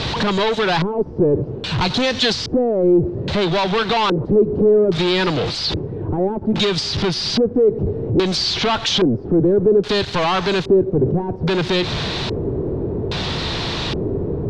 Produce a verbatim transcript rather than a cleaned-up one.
come over to house sit, I can't just say, hey, while we're gone, take care of the animals. I have to give specific instructions for their benefit, for our benefit, for the cat's benefit.